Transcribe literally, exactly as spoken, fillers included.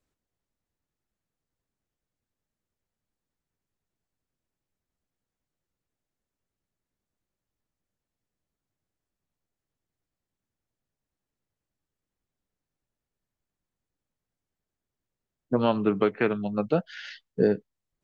Tamamdır, bakarım ona da.